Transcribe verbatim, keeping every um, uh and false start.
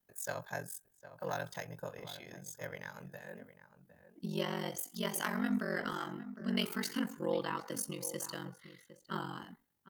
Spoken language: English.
itself has a lot of technical issues every now and then. Yes, yes. I remember um, when they first kind of rolled out this new system, uh,